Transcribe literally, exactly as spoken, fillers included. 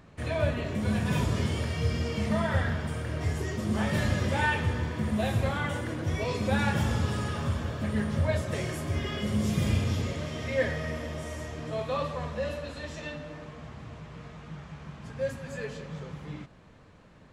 Doing is you're going to have to turn right into the back, left arm goes back, and you're twisting here. So it goes from this position to this position.